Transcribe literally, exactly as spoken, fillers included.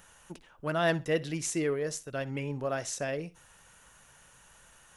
When I am deadly serious that I mean what I say.